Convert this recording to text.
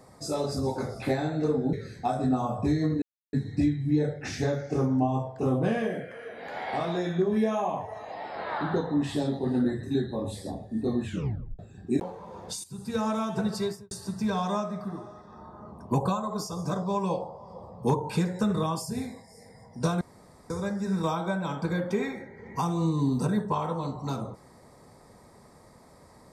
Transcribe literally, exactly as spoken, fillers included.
ఒక కేంద్రము, అది నా దేవుని దివ్య క్షేత్రం మాత్రమే. హల్లెలూయా. ఇంకొక విషయాన్ని కొన్ని నేను తెలియపరుస్తాం. ఇంకో విషయం, స్తుతి ఆరాధన చేసే స్తుతి ఆరాధికుడు ఒకానొక సందర్భంలో ఓ కీర్తన రాసి దాని శివరంజని రాగాన్ని అంటగట్టి అందరినీ పాడమంటున్నారు.